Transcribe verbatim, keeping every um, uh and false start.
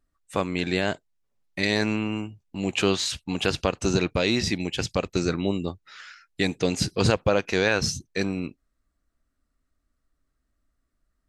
familia en muchos, muchas partes del país y muchas partes del mundo. Y entonces, o sea, para que veas, en,